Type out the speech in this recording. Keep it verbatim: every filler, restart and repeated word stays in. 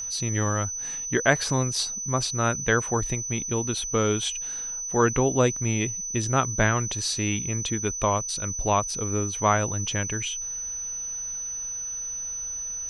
Signora, your excellence must not therefore think me ill-disposed, for a dolt like me is not bound to see into the thoughts and plots of those vile enchanters.